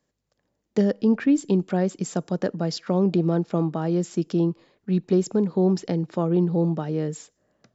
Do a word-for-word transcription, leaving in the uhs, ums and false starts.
The increase in price is supported by strong demand from buyers seeking replacement homes and foreign home buyers